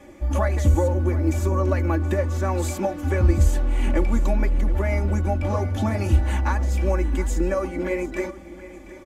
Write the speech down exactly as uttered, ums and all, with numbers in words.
Price roll with me, sorta like my Dutch, I don't smoke Phillies. And we gon' make it rain, we gon' blow plenty. I just wanna get to know you, man, anything